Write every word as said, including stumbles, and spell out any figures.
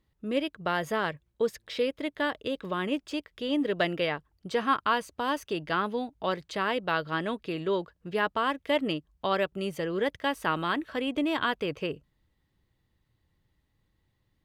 मिरिक बाजार उस क्षेत्र का एक वाणिज्यिक केंद्र बन गया जहाँ आसपास के गाँवों और चाय बागानों के लोग व्यापार करने और अपनी जरूरत का सामान खरीदने आते थे।